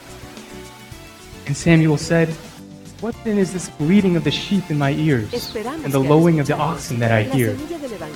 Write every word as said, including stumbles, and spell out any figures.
And Samuel said, "What then is this bleating of the sheep in my ears, and the lowing of the oxen that I hear?"